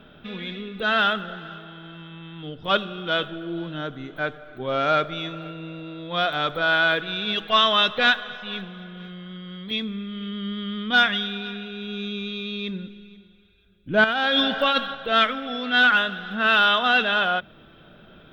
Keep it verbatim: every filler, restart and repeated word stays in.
ولدان مخلدون بأكواب وأباريق وكأس من معين لا يصدعون عنها ولا